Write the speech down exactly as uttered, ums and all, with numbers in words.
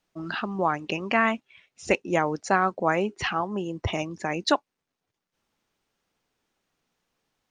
紅磡環景街食油炸鬼炒麵艇仔粥